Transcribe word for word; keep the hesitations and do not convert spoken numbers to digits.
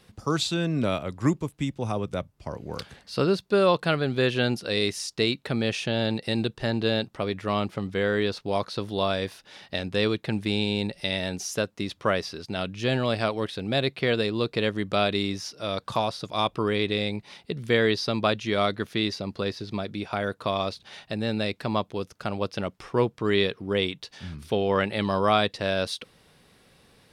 person, uh, a group of people? How would that part work? So this bill kind of envisions a state commission, independent, probably drawn from various walks of life, and they would convene and set these prices. Now, generally how it works in Medicare, they look at everybody's uh, costs of operating. It varies some by geography. Some places might be higher cost, and then they come up with kind of what's an appropriate rate mm. for an M R I test.